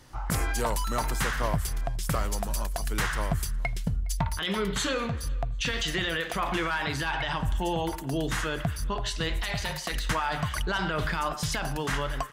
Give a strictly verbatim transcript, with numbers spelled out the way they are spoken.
Yo, me off a set off. Started on my up, I feel let off. And in room two, Church is dealing with it properly right. He's out. They have Paul Woolford, Huxley, X X X Y, Lando Carl, Seb Wilwood and